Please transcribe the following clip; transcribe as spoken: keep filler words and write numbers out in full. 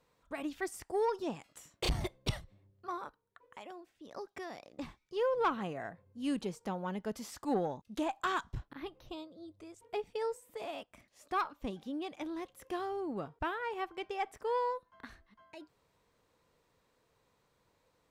ready for school yet. Mom, I don't feel good. You liar. You just don't want to go to school. Get up. I can't eat this. I feel sick. Stop faking it and let's go. Bye. Have a good day at school. I